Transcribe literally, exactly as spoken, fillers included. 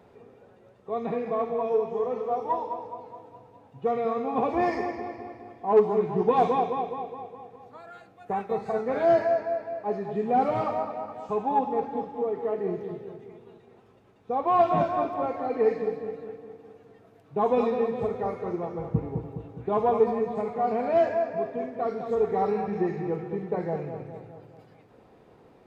कन्हई बाबू आउ सूरज बाबू जड़े अनुभवी आउ जड़े युवक तांको संगे आज जिलार सबू नेतृत्व एकाठी होती सबू नेतृत्व एकाठी होती डबल इंजिन सरकार करने पड़ो डबल इंजिन सरकार है तीन टा विषय गारंटी देखी तीन टा गारंटी